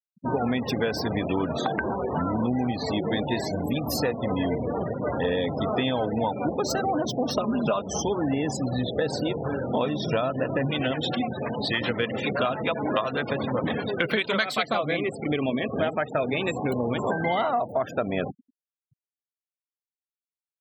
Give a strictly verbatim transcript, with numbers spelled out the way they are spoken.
Atualmente tiver servidores no município entre esses vinte e sete mil é, que tenham alguma culpa, serão responsabilizados sobre esses específicos. Nós já determinamos que seja verificado e apurado efetivamente. Prefeito, como é que você está alguém nesse primeiro momento? Vai afastar alguém nesse primeiro momento? Não há afastamento.